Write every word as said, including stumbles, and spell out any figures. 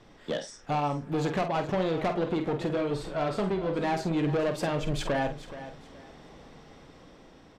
Yes. Um, there's a couple. I pointed a couple of people to those. Uh, some people have been asking you to build up sounds from scratch.